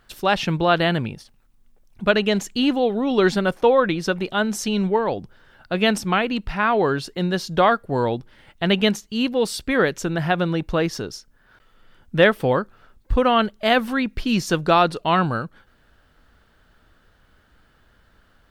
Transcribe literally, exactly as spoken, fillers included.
flesh and blood enemies, but against evil rulers and authorities of the unseen world, against mighty powers in this dark world, and against evil spirits in the heavenly places. Therefore, put on every piece of God's armor,